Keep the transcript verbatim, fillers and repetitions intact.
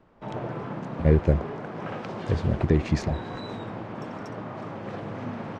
Najdete. Tady jsou nějaký tady čísla.